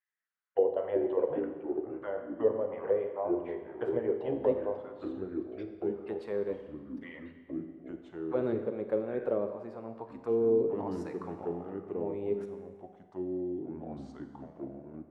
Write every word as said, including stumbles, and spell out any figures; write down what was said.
O también duerme, eh, duermo en mi break, ¿no? Que es medio tiempo, Ay, entonces, qué chévere. sí. Bueno, en ca- mi camino de trabajo sí son un poquito, no sé, como muy, ex-